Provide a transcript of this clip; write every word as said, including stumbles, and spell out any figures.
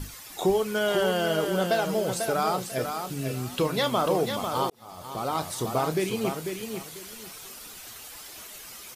con, con una bella mostra, una bella mostra eh, eh, torniamo a Roma, torniamo a, Roma, a Palazzo Barberini, Barberini